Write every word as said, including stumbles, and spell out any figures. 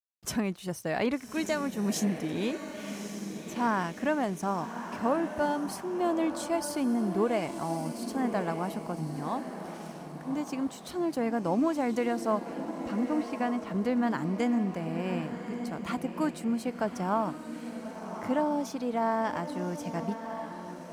정해주셨어요. 아, 이렇게 꿀잠을 주무신 뒤. 자, 그러면서 겨울밤 숙면을 취할 수 있는 노래 어, 추천해달라고 하셨거든요. 근데 지금 추천을 저희가 너무 잘 드려서 방송 시간에 잠들면 안 되는데, 그쵸? 다 듣고 주무실 거죠? 그러시리라 아주 제가 믿